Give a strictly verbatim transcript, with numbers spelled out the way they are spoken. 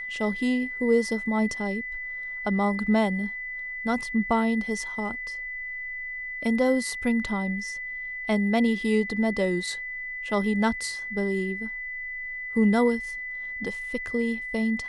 shall he who is of my type among men not bind his heart. In those springtimes and many-hued meadows shall he not believe, who knoweth the thickly faint